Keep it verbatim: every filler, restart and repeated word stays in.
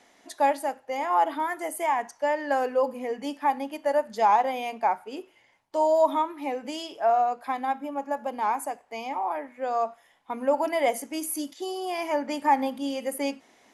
कर सकते हैं। और हाँ, जैसे आजकल अ, लोग हेल्दी खाने की तरफ जा रहे हैं काफ़ी, तो हम हेल्दी खाना भी मतलब बना सकते हैं। और अ, हम लोगों ने रेसिपी सीखी ही है हेल्दी खाने की, जैसे